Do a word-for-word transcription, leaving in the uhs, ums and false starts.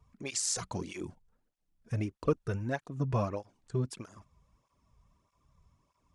me suckle you." And he put the neck of the bottle to its mouth.